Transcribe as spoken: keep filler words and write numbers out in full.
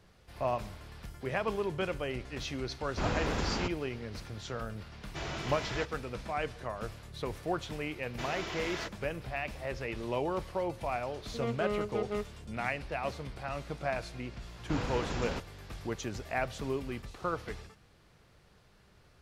Um, we have a little bit of a issue as far as the height of the ceiling is concerned. Much different than the five car. So fortunately, in my case, Benpack has a lower profile, symmetrical, nine thousand pound capacity, two-post lift, which is absolutely perfect